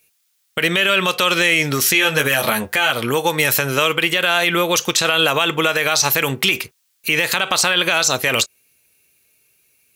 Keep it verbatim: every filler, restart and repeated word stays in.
Primero el motor de inducción debe arrancar, luego mi encendedor brillará y luego escucharán la válvula de gas hacer un clic y dejará pasar el gas hacia los